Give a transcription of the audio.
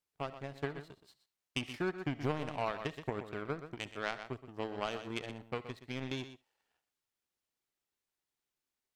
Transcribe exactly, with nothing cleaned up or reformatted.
podcast services. Be sure to join our Discord server to interact with the lively and focused community